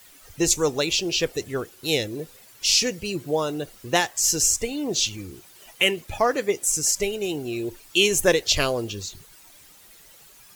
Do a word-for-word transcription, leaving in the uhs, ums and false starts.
this relationship that you're in should be one that sustains you. And part of it sustaining you is that it challenges you.